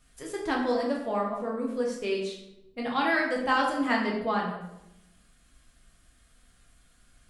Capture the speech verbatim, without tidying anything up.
This is a temple in the form of a roofless stage in honor of the thousand-handed Guano.